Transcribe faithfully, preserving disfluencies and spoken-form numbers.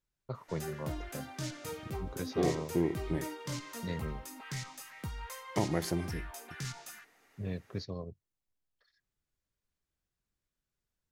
생각하고 있는 것 같아요. 그래서 오, 오, 네. 네네. 어, 말씀하세요. 네, 그래서